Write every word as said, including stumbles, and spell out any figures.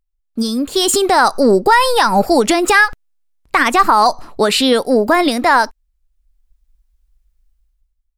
您贴心的五官养护专家。大家好，我是五官灵的